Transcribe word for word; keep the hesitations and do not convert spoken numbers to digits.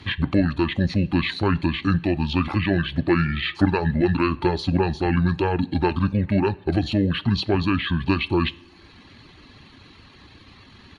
Depois das consultas feitas em todas as regiões do país, Fernando André da Segurança Alimentar e da Agricultura avançou os principais eixos destas